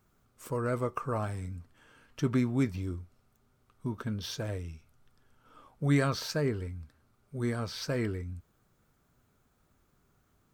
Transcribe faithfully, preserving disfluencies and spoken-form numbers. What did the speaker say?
forever crying to be with you, who can say, we are sailing, we are sailing.